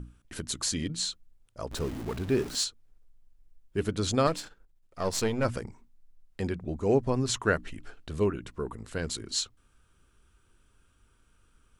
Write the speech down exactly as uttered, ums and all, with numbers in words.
If it succeeds, I'll tell you what it is. If it does not, I'll say nothing, and it will go upon the scrap heap devoted to broken fancies.